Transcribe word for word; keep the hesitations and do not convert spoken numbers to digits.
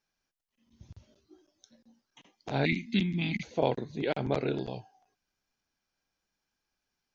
Ai dyma'r ffordd i Amarillo?